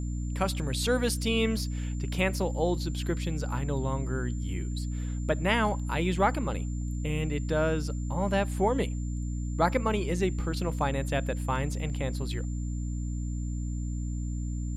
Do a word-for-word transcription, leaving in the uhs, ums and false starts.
customer service teams to cancel old subscriptions I no longer use. But now I use Rocket Money, and it does all that for me. Rocket Money is a personal finance app that finds and cancels your